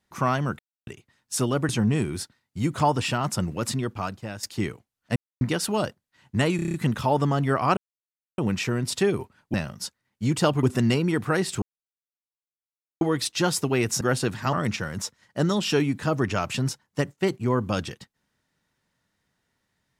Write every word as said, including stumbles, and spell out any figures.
Crime or comedy, celebrities or news, you call the shots on what's in your podcast queue. And guess what? Now you can call them on your auto insurance too. You tell with the Name Your Price tool. It works just the way it's Progressive House Insurance, and they'll show you coverage options that fit your budget.